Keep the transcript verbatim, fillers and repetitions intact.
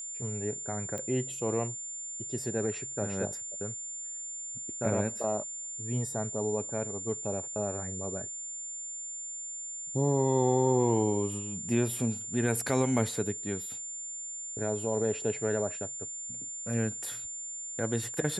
Şimdi kanka ilk sorum, ikisi de Beşiktaşlı Evet. aslında. Bir Evet. tarafta Vincent Aboubakar, öbür tarafta Ryan Babel. Oo diyorsun biraz kalın başladık diyorsun. Biraz zor bir eşleşmeyle başlattım. Evet. Ya Beşiktaş'ta